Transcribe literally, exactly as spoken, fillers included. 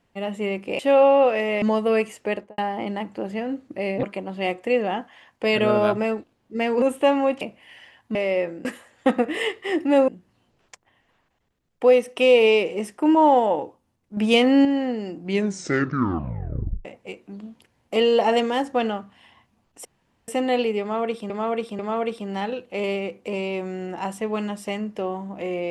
Era así de que yo, eh, modo experta en actuación, eh, porque no soy actriz, ¿verdad? Es Pero verdad. me, me gusta mucho. eh, me gu- pues que es como bien, bien serio. eh, el, además, bueno, es en el idioma original, idioma original, eh, em, hace buen acento. eh,